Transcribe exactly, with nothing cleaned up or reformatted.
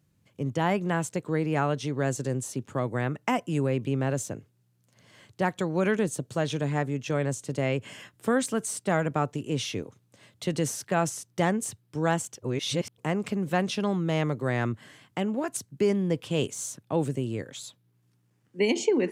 in Diagnostic Radiology Residency Program at U A B Medicine. Doctor Woodard, it's a pleasure to have you join us today. First, let's start about the issue to discuss dense breast and conventional mammogram and what's been the case over the years. The issue with